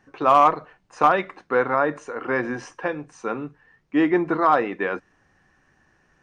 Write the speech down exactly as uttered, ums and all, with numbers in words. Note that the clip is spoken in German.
Exemplar zeigt bereits Resistenzen gegen drei der